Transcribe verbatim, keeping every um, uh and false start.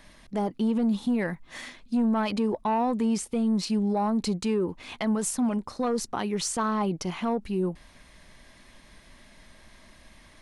that even here you might do all these things you long to do, and with someone close by your side to help you.